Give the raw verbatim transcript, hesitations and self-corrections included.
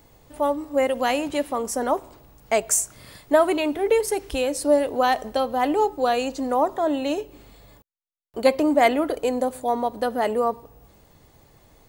form where y is a function of x. Now, we will introduce a case where y, the value of y is not only getting valued in the form of the value of